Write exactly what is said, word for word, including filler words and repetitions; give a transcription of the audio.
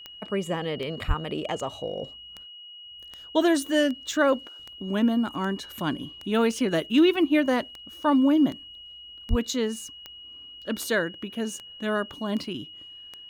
represented in comedy as a whole. Well, there's the trope, women aren't funny. You always hear that. You even hear that from women, which is absurd because there are plenty